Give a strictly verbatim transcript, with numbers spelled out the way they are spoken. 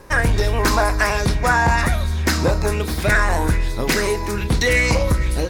I ain't there with my eyes wide, nothing to find. I wait through the day,